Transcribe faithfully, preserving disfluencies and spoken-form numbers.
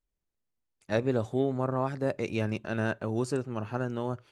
قابل اخوه مره واحده، يعني انا وصلت مرحله ان هو